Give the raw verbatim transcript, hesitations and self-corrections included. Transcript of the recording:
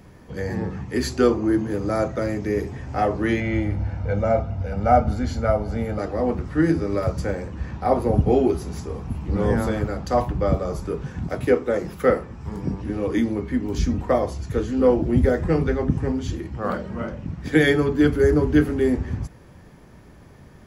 And mm. it stuck with me. A lot of things that I read, and a lot, and a lot of positions I was in. Like when I went to prison a lot of times, I was on boards and stuff. You know yeah. what I'm saying? I talked about a lot of stuff. I kept things fair. Mm-hmm. You know, even when people shoot crosses, because you know when you got criminals, they gonna do criminal shit. Right, right. It ain't no different. Ain't no different than